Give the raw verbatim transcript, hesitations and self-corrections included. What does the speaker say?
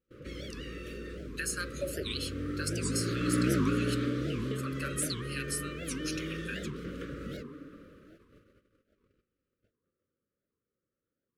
Deshalb hoffe ich, dass dieses Haus diesem Bericht von ganzem Herzen zustimmen wird.